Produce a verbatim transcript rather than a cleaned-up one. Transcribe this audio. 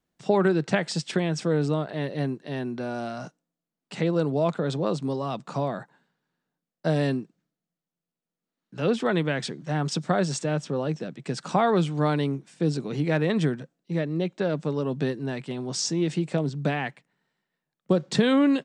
Porter, the Texas transfer, as long, and and, and uh, Kalen Walker, as well as Mulab Carr. And those running backs are, I'm surprised the stats were like that because Carr was running physical. He got injured. He got nicked up a little bit in that game. We'll see if he comes back. But Tune